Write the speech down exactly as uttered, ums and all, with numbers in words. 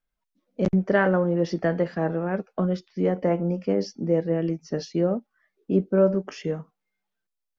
Entrà a la Universitat de Harvard, on estudià tècniques de realització i producció.